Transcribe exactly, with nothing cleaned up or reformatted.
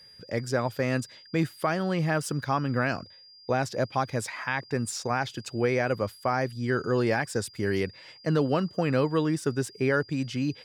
Exile fans may finally have some common ground. Last Epoch has hacked and slashed its way out of a five-year early access period, and the one point oh release of this A R P G